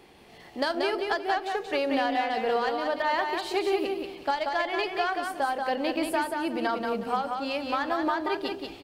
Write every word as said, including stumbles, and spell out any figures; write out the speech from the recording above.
नवनियुक्त अध्यक्ष प्रेम नारायण अग्रवाल ने बताया कि शीघ्र ही कार्यकारिणी का विस्तार करने के साथ ही बिना भेदभाव किए मानव मात्र की